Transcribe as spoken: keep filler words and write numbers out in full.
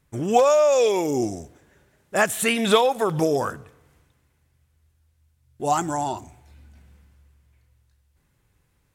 Whoa, that seems overboard. Well, I'm wrong.